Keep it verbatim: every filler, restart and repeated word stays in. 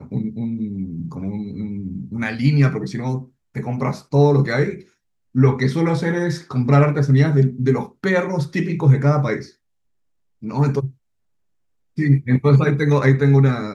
un, un- como un- un- una línea, porque si no te compras todo lo que hay. Lo que suelo hacer es comprar artesanías de, de los perros típicos de cada país, ¿no? Entonces, sí, entonces ahí tengo, ahí tengo una,